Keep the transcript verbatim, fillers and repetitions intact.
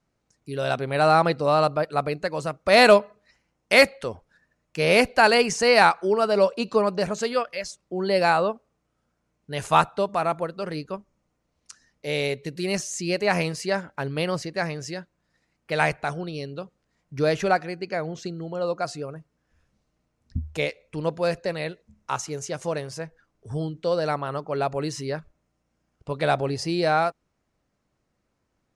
y lo de la primera dama y todas las, las veinte cosas, pero esto, que esta ley sea uno de los íconos de Rosselló, es un legado nefasto para Puerto Rico. Eh, tú tienes siete agencias, al menos siete agencias, que las estás uniendo. Yo he hecho la crítica en un sinnúmero de ocasiones que tú no puedes tener a ciencia forense junto de la mano con la policía, porque la policía